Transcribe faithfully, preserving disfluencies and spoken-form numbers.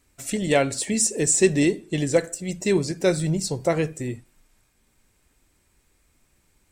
La filiale suisse est cédée et les activités aux États-Unis sont arrêtées.